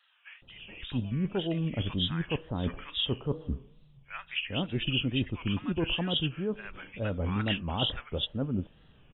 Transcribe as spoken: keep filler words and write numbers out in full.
die Lieferung, also die Lieferzeit verkürzen. Ja, wichtig ist natürlich, dass du nicht überdramatisierst, äh, weil niemand mag das, ne, wenn du